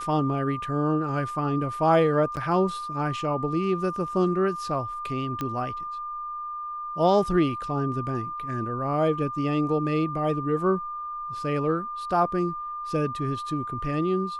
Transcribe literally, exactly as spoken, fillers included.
If on my return I find a fire at the house, I shall believe that the thunder itself came to light it. All three climbed the bank, and arrived at the angle made by the river. The sailor, stopping, said to his two companions,